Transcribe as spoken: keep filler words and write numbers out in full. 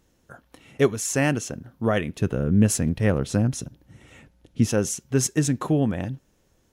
It was Sanderson writing to the missing Taylor Sampson. He says, "This isn't cool, man.